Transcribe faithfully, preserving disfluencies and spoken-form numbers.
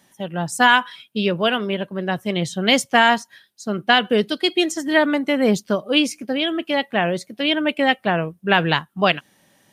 hacerlo así. Y yo, bueno, mis recomendaciones son estas, son tal, pero ¿tú qué piensas realmente de esto? Oye, es que todavía no me queda claro, es que todavía no me queda claro, bla, bla. Bueno,